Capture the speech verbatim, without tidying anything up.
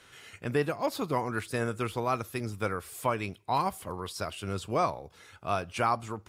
And they also don't understand that there's a lot of things that are fighting off a recession as well. Uh, jobs re-